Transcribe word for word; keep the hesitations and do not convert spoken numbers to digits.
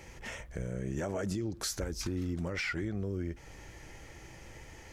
Я водил, кстати, и машину, и...